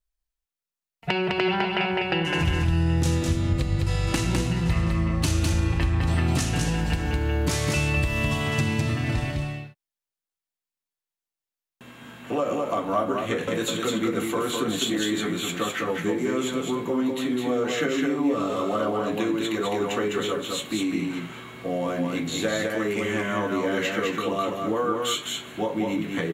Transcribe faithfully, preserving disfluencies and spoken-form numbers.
Hello, I'm Robert Hitt. This is going to be the first in a series of instructional videos that we're going to uh, show you. Uh, what I want to do is get all the traders up to speed on exactly how the Astro Clock works, what we need to pay